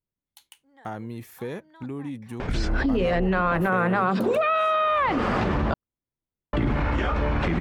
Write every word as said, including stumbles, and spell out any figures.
àmì ìfẹ́ lórí ìjókòó. Yeah, nah, nah, nah.